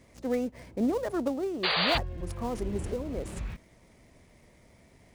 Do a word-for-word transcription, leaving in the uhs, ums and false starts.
And you'll never believe what was causing his illness.